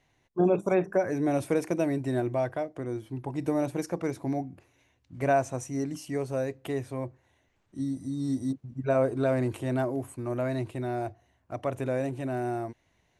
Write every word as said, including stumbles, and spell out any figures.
Menos fresca, es menos fresca, también tiene albahaca, pero es un poquito menos fresca, pero es como grasa así deliciosa de queso y, y- y- y la, la berenjena, uff, no la berenjena, aparte la berenjena.